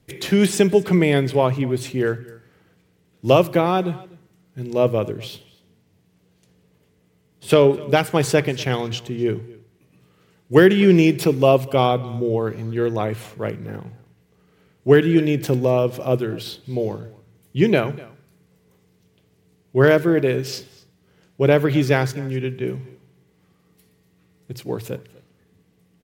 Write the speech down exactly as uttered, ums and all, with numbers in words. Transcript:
two simple commands while he was here. Love God and love others. So that's my second challenge to you. Where do you need to love God more in your life right now? Where do you need to love others more? You know. Wherever it is, whatever he's asking you to do, it's worth it.